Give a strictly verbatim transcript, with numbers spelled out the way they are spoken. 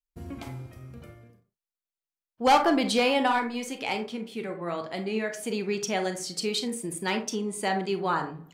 Welcome to J and R Music and Computer World, a New York City retail institution since nineteen seventy-one.